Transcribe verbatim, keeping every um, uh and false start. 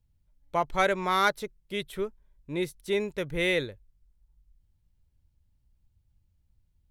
पफरमाछ किछु निश्चिन्त भेल।